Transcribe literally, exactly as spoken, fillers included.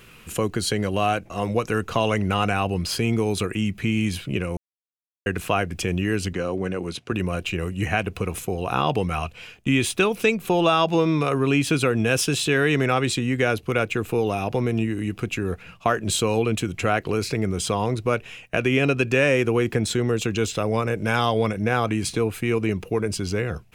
focusing a lot on what they're calling non-album singles or E Ps, you know, compared to five to ten years ago when it was pretty much, you know, you had to put a full album out. Do you still think full album uh, releases are necessary? I mean, obviously you guys put out your full album and you, you put your heart and soul into the track listing and the songs, but at the end of the day, the way consumers are just, I want it now, I want it now, do you still feel the importance is there?